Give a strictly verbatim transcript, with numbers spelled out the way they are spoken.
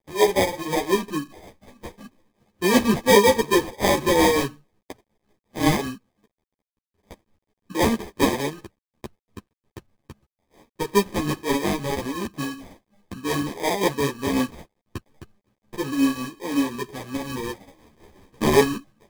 what about the Olympics? The Olympics still look at this as a um, milestone, but this one is around the Olympics, then all of those things could be any of the time numbers. Um,